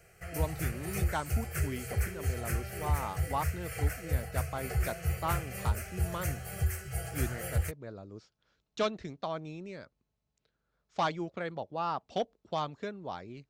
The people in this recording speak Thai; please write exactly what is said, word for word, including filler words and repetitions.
รวมถึงมีการพูดคุยกับพี่นำเบลารุสว่าวากเนอร์กรุ๊ปเนี่ยจะไปจัดตั้งฐานที่มั่นอยู่ในประเทศเบลารุสจนถึงตอนนี้เนี่ยฝ่ายยูเครนบอกว่าพบความเคลื่อนไหว